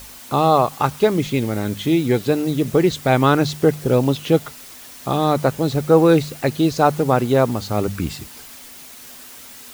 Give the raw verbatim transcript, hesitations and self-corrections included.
آ اَتھ کیٛاہ مِشیٖن وَنان چھِ یۄس زَن یہِ بٔڑِس پیمانَس پٮ۪ٹھ ترٛٲومٕژ چھکھ آ تَتھ منٛز ہٮ۪کو أسۍ اَکی ساتہٕ واریاہ مَسالہٕ پیٖسِتھ